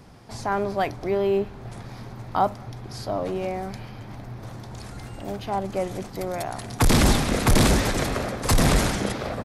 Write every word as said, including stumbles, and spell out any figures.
Sound is like really up, so yeah. I'm gonna try to get a victory royale.